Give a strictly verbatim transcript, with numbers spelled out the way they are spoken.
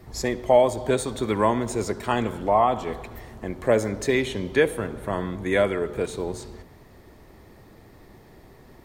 Saint Paul's epistle to the Romans has a kind of logic and presentation different from the other epistles.